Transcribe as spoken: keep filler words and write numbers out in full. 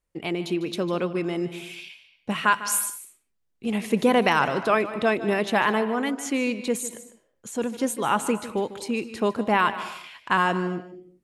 energy, which a lot of women perhaps, you know, forget about or don't don't nurture. And I wanted to just sort of just lastly talk to talk about um,